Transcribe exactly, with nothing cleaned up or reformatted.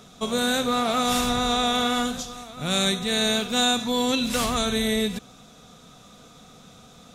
ببخش اگه قبول دارید